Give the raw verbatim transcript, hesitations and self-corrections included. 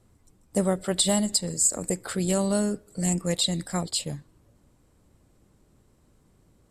They were progenitors of the Criollo language and culture.